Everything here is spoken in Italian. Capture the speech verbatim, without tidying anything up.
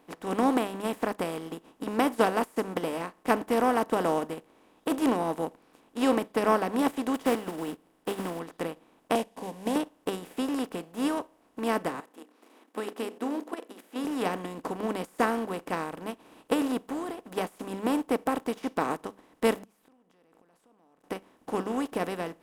il tuo nome ai miei fratelli, in mezzo all'assemblea canterò la tua lode. E di nuovo, io metterò la mia fiducia in lui. E inoltre, ecco me e i figli che Dio mi ha dati. Poiché dunque i figli hanno in comune sangue e carne, egli pure vi ha similmente partecipato per distruggere con la sua morte colui che aveva il